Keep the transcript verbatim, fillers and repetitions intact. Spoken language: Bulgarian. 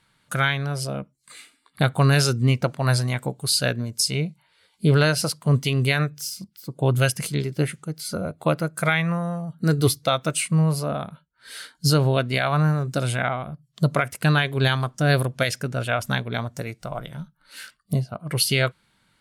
крайна за, ако не за дни, то поне за няколко седмици и влезе с контингент от около двеста хиляди души, което, са, което е крайно недостатъчно за, за владяване на държава. На практика най-голямата европейска държава с най-голяма територия. Русия